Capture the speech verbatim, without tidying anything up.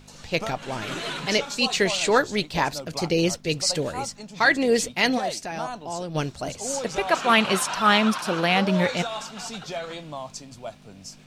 pickup line, and it features short recaps of today's big stories, hard news and lifestyle, all in one place. The pickup line is timed to land in your inbox.